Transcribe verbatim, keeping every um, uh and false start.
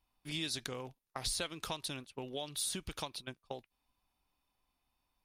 Years ago, our seven continents were one supercontinent called